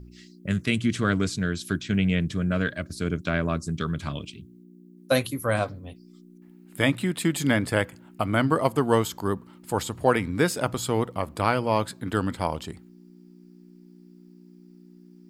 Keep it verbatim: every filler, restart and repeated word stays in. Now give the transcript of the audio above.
And thank you to our listeners for tuning in to another episode of Dialogues in Dermatology. Thank you for having me. Thank you to Genentech, a member of the Roast Group, for supporting this episode of Dialogues in Dermatology.